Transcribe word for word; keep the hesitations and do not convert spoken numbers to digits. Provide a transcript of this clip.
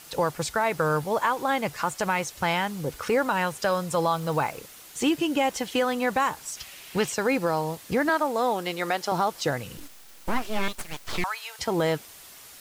or prescriber will outline a customized plan with clear milestones along the way, so you can get to feeling your best. With Cerebral, you're not alone in your mental health journey. We're here to empower you to live